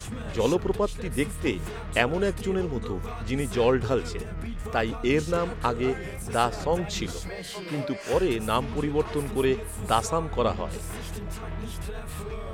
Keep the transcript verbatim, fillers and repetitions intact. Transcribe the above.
জলপ্রপাতটি দেখতে এমন একজনের মতো যিনি জল ঢালছেন, তাই এর নাম আগে দা সং ছিল, কিন্তু পরে নাম পরিবর্তন করে দাসাম করা হয়।